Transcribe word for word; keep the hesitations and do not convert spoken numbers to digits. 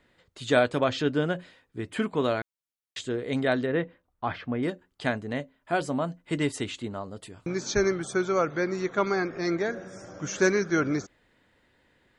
Ticarete başladığını ve Türk olarak aştığı engelleri aşmayı kendine her zaman hedef seçtiğini anlatıyor. Nietzsche'nin bir sözü var. Beni yıkamayan engel güçlenir diyor Nietzsche.